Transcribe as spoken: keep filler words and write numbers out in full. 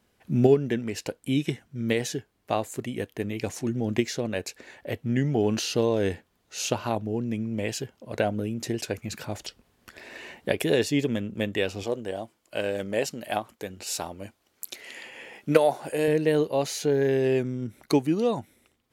Månen den mister ikke masse, bare fordi at den ikke er fuldmåne. Det er ikke sådan, at, at nymåne, så, øh, så har månen ingen masse, og dermed ingen tiltrækningskraft. Jeg er ked af at sige det, men, men det er altså sådan, det er. Øh, massen er den samme. Nå, øh, lad os øh, gå videre.